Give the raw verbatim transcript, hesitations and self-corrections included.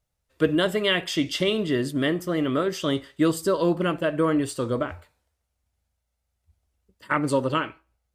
but nothing actually changes mentally and emotionally, you'll still open up that door and you'll still go back. It happens all the time.